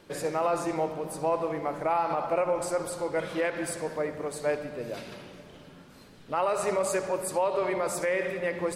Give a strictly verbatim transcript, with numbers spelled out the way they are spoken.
se nalazimo pod svodovima hrama prvog srpskog arhijepiskopa i prosvetitelja. Nalazimo se pod svodovima svetinje koje